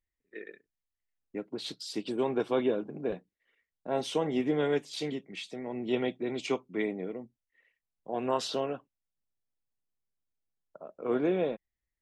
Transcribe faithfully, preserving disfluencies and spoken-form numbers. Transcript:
E, yaklaşık sekiz on defa geldim de en son Yedi Mehmet için gitmiştim. Onun yemeklerini çok beğeniyorum. Ondan sonra öyle mi?